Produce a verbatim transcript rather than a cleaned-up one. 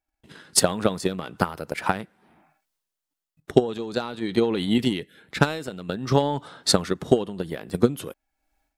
墙上写满大大的拆。破旧家具丢了一地，拆散的门窗像是破洞的眼睛跟嘴。